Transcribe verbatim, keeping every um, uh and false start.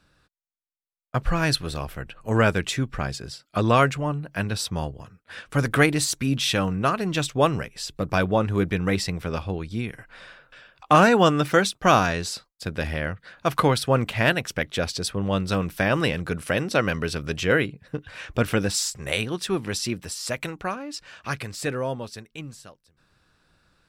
A prize was offered, or rather two prizes, a large one and a small one, for the greatest speed shown not in just one race, but by one who had been racing for the whole year. "I won the first prize," said the hare. "Of course, one can expect justice when one's own family and good friends are members of the jury. But for the snail to have received the second prize, I consider almost an insult to me."